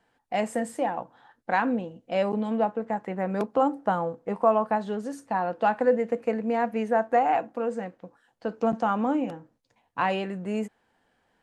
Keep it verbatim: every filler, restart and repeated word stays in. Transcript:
É essencial. Para mim, é o nome do aplicativo é Meu Plantão. Eu coloco as duas escalas. Tu acredita que ele me avisa até, por exemplo, estou de plantão amanhã. Aí ele diz